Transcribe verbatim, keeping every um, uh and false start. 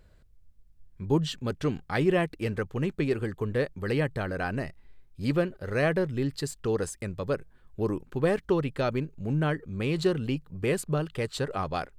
புட்ஜ்' மற்றும் 'ஐராட்' என்ற புனைப்பெயர்கள் கொண்ட விளையாட்டாளரான இவன் ரேடர்லில்செஸ் டோரஸ் என்பவர் ஒரு புவேர்ட்டோ ரிக்காவின் முன்னாள் மேஜர் லீக் பேஸ்பால் கேச்சர் ஆவார்.